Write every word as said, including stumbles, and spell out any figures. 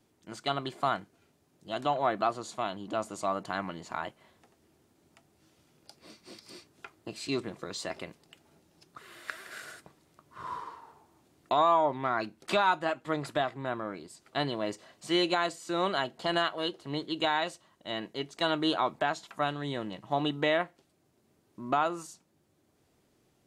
It's gonna be fun. Yeah, don't worry, Bowser's fine. He does this all the time when he's high. Excuse me for a second. Oh my god, that brings back memories. Anyways, see you guys soon. I cannot wait to meet you guys. And it's gonna be our best friend reunion. Homie Bear, Buzz,